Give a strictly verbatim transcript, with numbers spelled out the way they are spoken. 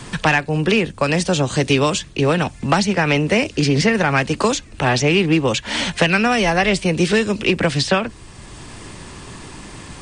para cumplir con estos objetivos y, bueno, básicamente, y sin ser dramáticos, para seguir vivos. Fernando Valladares, científico y profesor